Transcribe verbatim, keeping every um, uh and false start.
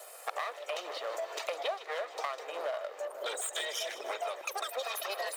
Archangel, and your girl, Army Love. The station with the